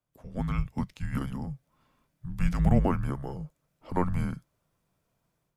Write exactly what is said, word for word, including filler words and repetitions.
구원을 얻기 위하여 믿음으로 말미암아 하나님의